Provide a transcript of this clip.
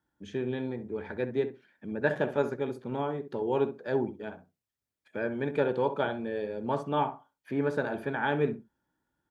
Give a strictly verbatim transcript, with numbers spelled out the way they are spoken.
ماشين ليرنينج والحاجات ديت اما دخل فيها الذكاء الاصطناعي اتطورت قوي يعني. فمين كان يتوقع ان مصنع فيه مثلا ألفين عامل